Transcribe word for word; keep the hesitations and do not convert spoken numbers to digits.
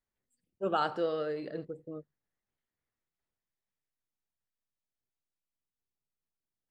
trovato in questo